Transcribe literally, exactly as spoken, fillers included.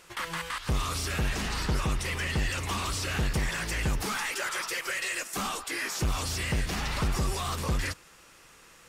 Motion, I grew up